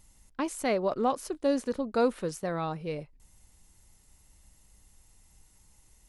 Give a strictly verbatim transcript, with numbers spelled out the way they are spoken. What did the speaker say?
I say, what lots of those little gophers there are here.